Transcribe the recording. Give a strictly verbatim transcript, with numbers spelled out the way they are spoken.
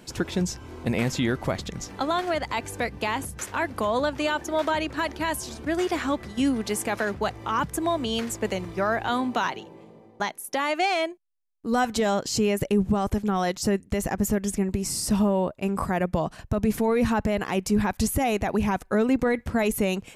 restrictions, and answer your questions. Along with expert guests, our goal of the Optimal Body Podcast is really to help you discover what optimal means within your own body. Let's dive in. Love Jill. She is a wealth of knowledge. So this episode is going to be so incredible. But before we hop in, I do have to say that we have early bird pricing